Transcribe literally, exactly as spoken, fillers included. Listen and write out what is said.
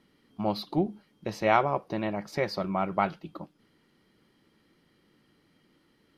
Moscú deseaba obtener acceso al mar Báltico.